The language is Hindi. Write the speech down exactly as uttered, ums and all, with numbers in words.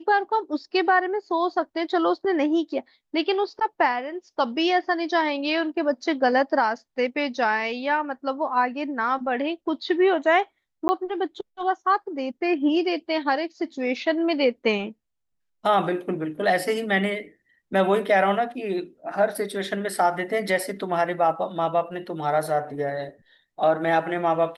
बार को हम उसके बारे में सोच सकते हैं, चलो उसने नहीं किया, लेकिन उसका पेरेंट्स कभी ऐसा नहीं चाहेंगे उनके बच्चे गलत रास्ते पे जाए या मतलब वो आगे ना बढ़े, कुछ भी हो जाए वो अपने बच्चों का साथ देते ही देते हैं, हर एक सिचुएशन में देते हैं। हाँ बिल्कुल बिल्कुल, ऐसे ही मैंने मैं वही कह रहा हूँ ना कि हर सिचुएशन में साथ देते हैं, जैसे तुम्हारे बाप माँ बाप ने तुम्हारा साथ दिया है और मैं अपने माँ बाप